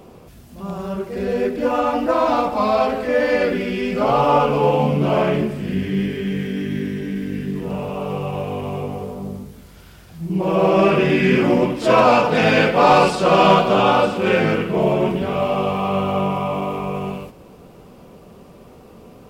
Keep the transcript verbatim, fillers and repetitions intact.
Parche pianga, parche rida l'onda in fila, Mariuccia t'è passata svergognata.